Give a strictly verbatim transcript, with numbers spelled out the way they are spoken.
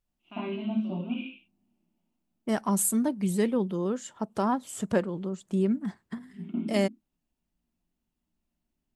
Sence nasıl olur? E, aslında güzel olur, hatta süper olur diyeyim.